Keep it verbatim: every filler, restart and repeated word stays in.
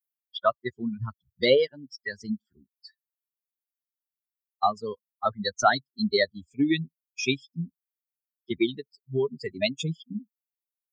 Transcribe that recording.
stattgefunden hat während der Sintflut. Also auch in der Zeit, in der die frühen Schichten gebildet wurden, Sedimentschichten,